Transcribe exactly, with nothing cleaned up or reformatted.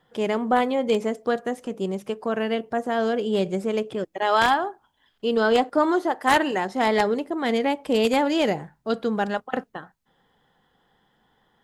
que era un baño de esas puertas que tienes que correr el pasador y ella se le quedó trabado y no había cómo sacarla. O sea, la única manera que ella abriera o tumbar la puerta.